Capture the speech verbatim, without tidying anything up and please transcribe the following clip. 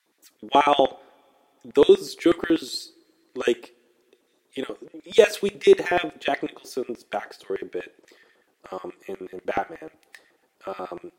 while those Jokers, like, you know, yes, we did have Jack Nicholson's backstory a bit um, in, in Batman. Um,